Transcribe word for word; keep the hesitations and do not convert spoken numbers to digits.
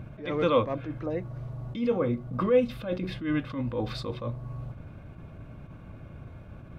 Ik yeah, erop. Bumpy play. Either way, great fighting spirit from both so far.